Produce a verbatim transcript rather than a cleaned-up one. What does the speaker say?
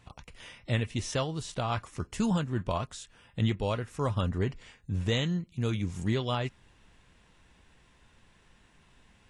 stock. And if you sell the stock for two hundred bucks and you bought it for one hundred, then, you know, you've realized